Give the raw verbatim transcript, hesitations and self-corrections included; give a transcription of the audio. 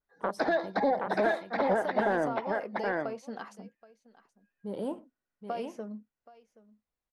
أصعب حاجة أصعب حاجة حاسة ان هي صعبة، ابدأي بايثون احسن. بإيه؟ بايثون.